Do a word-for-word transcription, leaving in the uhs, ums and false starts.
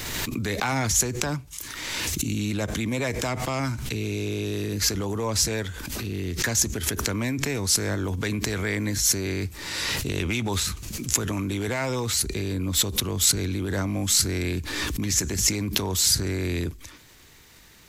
de A a Z, y la primera etapa eh, se logró hacer eh, casi perfectamente, o sea, los veinte rehenes eh, eh, vivos fueron liberados, eh, nosotros eh, liberamos eh, mil setecientos eh,